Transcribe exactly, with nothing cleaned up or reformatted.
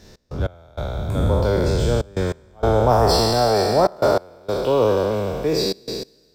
la, la contabilización de algo más de cien aves muertas, todo de la misma especie.